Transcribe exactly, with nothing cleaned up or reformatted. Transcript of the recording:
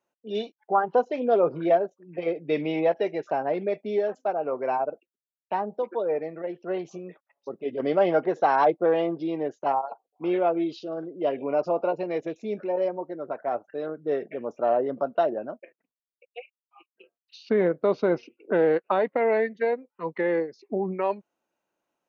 ¿Y cuántas tecnologías de de MediaTek están ahí metidas para lograr tanto poder en ray tracing? Porque yo me imagino que está Hyper Engine, está Miravision y algunas otras en ese simple demo que nos acabaste de de de mostrar ahí en pantalla, ¿no? Sí, entonces, eh, Hyper Engine, aunque es un nom